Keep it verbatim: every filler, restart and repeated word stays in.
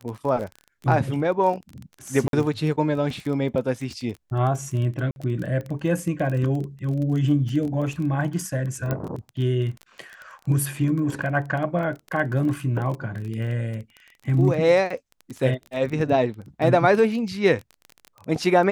por fora. Ah, o filme é bom. Depois eu Sim. vou te recomendar uns filmes aí pra tu assistir. Ah, sim, tranquilo. É porque assim, cara, eu, eu hoje em dia eu gosto mais de série, sabe? Porque os filmes, os caras acabam cagando o final, cara. E é, é Pô, muito. é. Isso é, É, é verdade, mano. é Ainda muito. mais hoje em dia. Antigamente